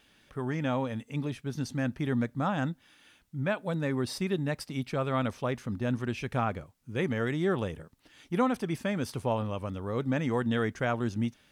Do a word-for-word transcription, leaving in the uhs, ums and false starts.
Perino and English businessman Peter McMahon met when they were seated next to each other on a flight from Denver to Chicago. They married a year later. You don't have to be famous to fall in love on the road. Many ordinary travelers meet